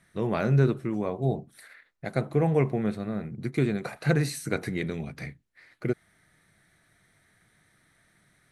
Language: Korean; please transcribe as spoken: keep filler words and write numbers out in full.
너무 많은데도 불구하고 약간 그런 걸 보면서는 느껴지는 카타르시스 같은 게 있는 것 같아. 그래서